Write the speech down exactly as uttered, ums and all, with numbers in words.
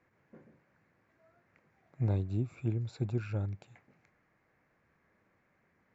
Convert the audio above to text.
найди фильм содержанки